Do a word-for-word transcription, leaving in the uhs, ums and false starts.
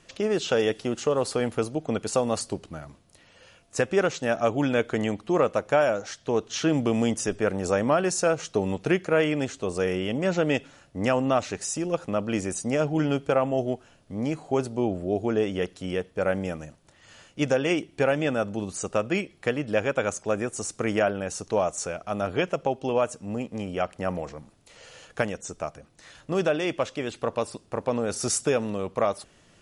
Кевіча, які учора ў сваім фэйсбуку напісаў наступнае. Цяперашняя агульная кан'юнктура такая, што чым бы мы цяпер не займаліся, што ўнутры краіны, што за яе межамі, не ў нашых сілах наблізіць ні агульную перамогу, ні хоць бы ўвогуле якія перамены. І далей, перамены адбудуцца тады, калі для гэтага складзецца спрыяльная сітуацыя, а на гэта паўплываць мы ніяк не можам. Канец цытаты. Ну і далей Пашкевіч прапануе сістэмную працу.